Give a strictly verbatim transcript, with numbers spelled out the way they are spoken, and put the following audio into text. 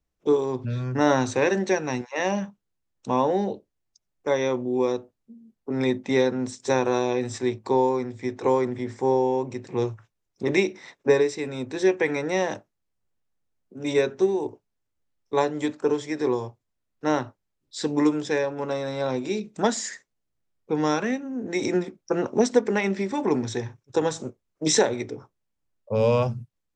Tuh. Hmm. Nah, saya rencananya mau kayak buat penelitian secara in silico, in vitro, in vivo gitu loh. Jadi dari sini itu saya pengennya dia tuh lanjut terus gitu loh. Nah, sebelum saya mau nanya-nanya lagi, Mas kemarin di in, pen- Mas udah pernah in vivo belum Mas ya? Atau Mas bisa gitu? Oh.